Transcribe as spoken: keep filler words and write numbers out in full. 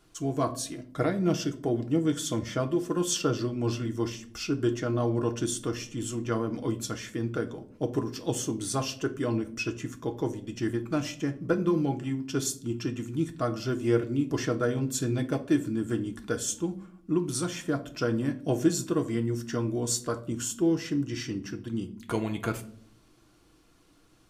Słowację. Kraj naszych południowych sąsiadów rozszerzył możliwość przybycia na uroczystości z udziałem Ojca Świętego. Oprócz osób zaszczepionych przeciwko COVID dziewiętnaście będą mogli uczestniczyć w nich także wierni posiadający negatywny wynik testu lub zaświadczenie o wyzdrowieniu w ciągu ostatnich stu osiemdziesięciu dni. Komunikat